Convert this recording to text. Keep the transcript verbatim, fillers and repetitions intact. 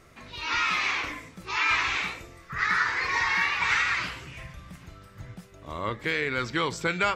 Okay, let's go. Stand up.